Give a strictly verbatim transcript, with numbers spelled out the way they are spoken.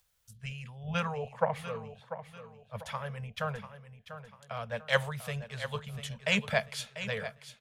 the literal crossroads of time and eternity, uh, that everything is looking to apex there.